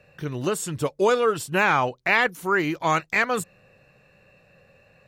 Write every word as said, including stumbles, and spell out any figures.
can listen to Oilers Now ad-free on Amazon.